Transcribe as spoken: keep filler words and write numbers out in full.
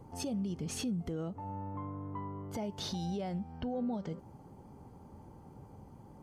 建立的信德，在体验多么的